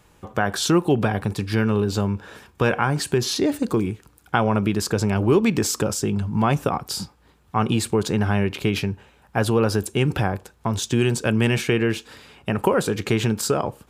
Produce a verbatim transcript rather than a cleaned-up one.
back, circle back into journalism, but I specifically, I want to be discussing, I will be discussing my thoughts on esports in higher education, as well as its impact on students, administrators, and of course, education itself.